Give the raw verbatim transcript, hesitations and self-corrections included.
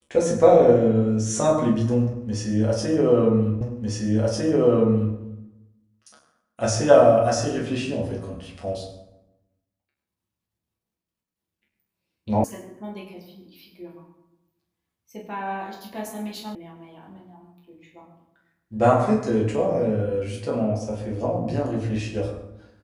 Tu vois, c'est pas euh, simple et bidon, mais c'est assez, euh, mais c'est assez, euh, assez, euh, assez réfléchi en fait quand tu y penses. Non? Ça dépend des cas de fi- figure, hein. C'est pas, je dis pas ça méchant, mais en meilleure manière non plus, tu vois. Bah en fait, euh, tu vois, euh, justement, ça fait vraiment bien réfléchir.